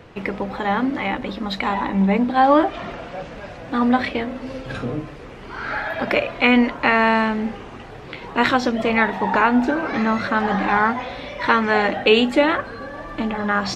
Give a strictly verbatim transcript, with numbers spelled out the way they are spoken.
make-up op gedaan. Nou ja, een beetje mascara en mijn wenkbrauwen. Waarom lach je? Gewoon. Oké, okay, en uh, wij gaan zo meteen naar de vulkaan toe. En dan gaan we daar gaan we eten. En daarnaast